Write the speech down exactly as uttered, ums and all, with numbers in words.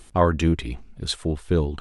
Our duty is fulfilled.